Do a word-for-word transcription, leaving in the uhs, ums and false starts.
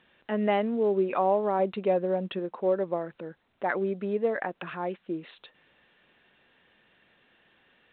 And then will we all ride together unto the court of Arthur, that we be there at the high feast.